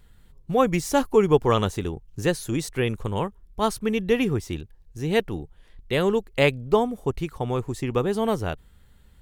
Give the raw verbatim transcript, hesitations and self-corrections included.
মই বিশ্বাস কৰিব পৰা নাছিলো যে চুইছ ট্ৰেইনখনৰ পাঁচ মিনিট দেৰি হৈছিল যিহেতু তেওঁলোক একদম সঠিক সময়সূচিৰ বাবে জনাজাত।